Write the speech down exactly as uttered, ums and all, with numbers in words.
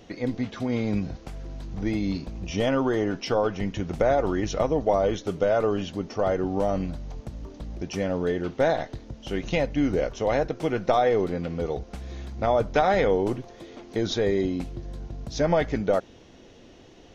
in between the generator charging to the batteries, otherwise the batteries would try to run the generator back. So you can't do that. So I had to put a diode in the middle. Now a diode is a semiconductor